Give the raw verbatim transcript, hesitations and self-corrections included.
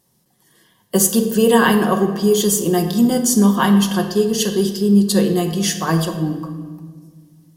Es gibt weder ein europäisches Energienetz noch eine strategische Richtlinie zur Energiespeicherung.